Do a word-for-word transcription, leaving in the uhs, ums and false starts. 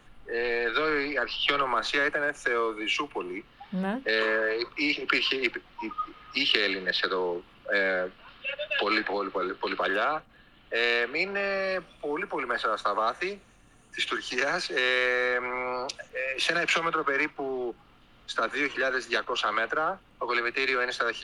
Ε, εδώ η αρχική ονομασία ήταν Θεοδυσούπολη. Ναι. Ε, υπήρχε, υπήρχε, είχε Έλληνες εδώ ε, πολύ, πολύ, πολύ, πολύ παλιά. Ε, είναι πολύ πολύ μέσα στα βάθη της Τουρκίας, ε, ε, σε ένα υψόμετρο περίπου στα δύο χιλιάδες διακόσια μέτρα, το κολυμβητήριο είναι στα